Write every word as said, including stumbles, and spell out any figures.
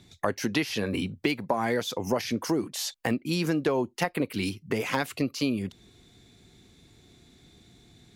are traditionally big buyers of Russian crudes, and even though technically they have continued